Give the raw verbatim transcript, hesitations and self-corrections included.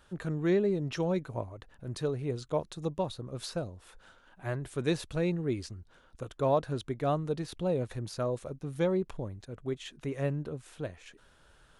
can really enjoy God until he has got to the bottom of self, and for this plain reason, that God has begun the display of himself at the very point at which the end of flesh